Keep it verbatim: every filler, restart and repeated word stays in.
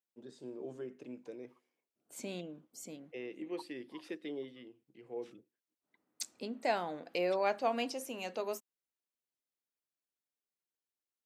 assim, over trinta, né? Sim, sim. É, e você, o que, que você tem aí de, de hobby? Então, eu atualmente, assim, eu tô gostando